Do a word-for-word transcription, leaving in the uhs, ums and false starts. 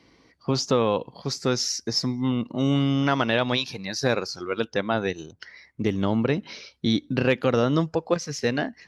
Justo, justo es, es un- una manera muy ingeniosa de resolver el tema del, del nombre. Y recordando un poco esa escena,